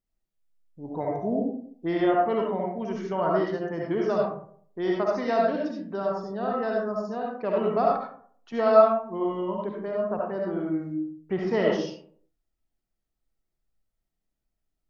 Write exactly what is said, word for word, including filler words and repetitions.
au concours. Et après le concours, je suis donc allé, j'ai fait deux ans. Et parce qu'il y a deux types d'enseignants. Il y a les enseignants qui avaient le bac. Tu as, euh, on te fait, on t'appelle euh, P C H.